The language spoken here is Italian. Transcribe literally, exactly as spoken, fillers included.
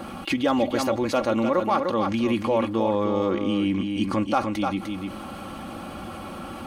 Chiudiamo questa puntata numero quattro, vi ricordo i, i contatti di